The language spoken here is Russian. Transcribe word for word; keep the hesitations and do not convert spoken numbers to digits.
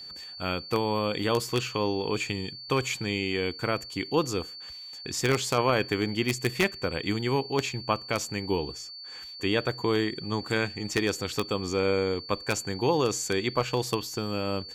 то я услышал очень точный краткий отзыв. Сереж Сова – это евангелист эффектора, и у него очень подкастный голос. И я такой, ну-ка, интересно, что там за подкастный голос, и пошел, собственно,